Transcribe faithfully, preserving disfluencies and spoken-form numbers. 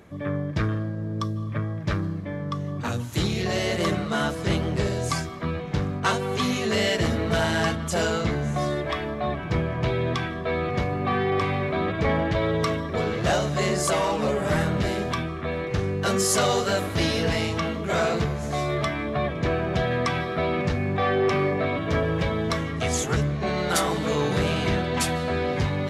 I feel it in my fingers, I feel it in my toes. Well, love is all around me, and so the feeling grows. It's written on the wind,